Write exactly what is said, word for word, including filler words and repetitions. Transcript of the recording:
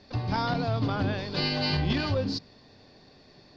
heart of mine. You would